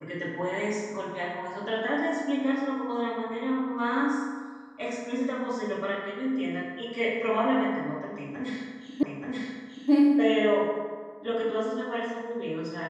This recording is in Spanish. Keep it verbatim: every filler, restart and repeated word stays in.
porque te puedes golpear con eso. Tratar de explicárselo como de la manera más explícita posible para que ellos entiendan y que probablemente no te entiendan, entiendan, pero lo que tú haces me parece muy bien, o sea,